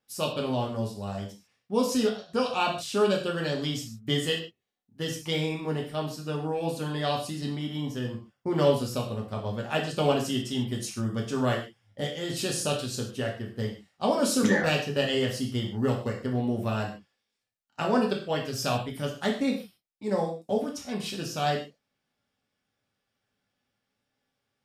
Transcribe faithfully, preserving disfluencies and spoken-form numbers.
something along those lines. We'll see. They'll, I'm sure that they're going to at least visit this game when it comes to the rules during the offseason meetings, and who knows if something will come of it. I just don't want to see a team get screwed, but you're right. It's just such a subjective thing. I want to circle yeah. back to that A F C game real quick, then we'll move on. I wanted to point this out because I think, you know, overtime shit aside,